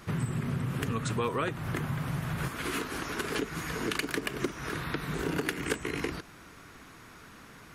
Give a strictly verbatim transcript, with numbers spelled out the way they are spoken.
Looks about right.